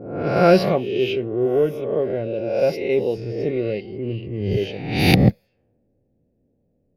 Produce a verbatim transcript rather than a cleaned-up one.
Uh, this competition rewards the program that is best able to simulate human communication.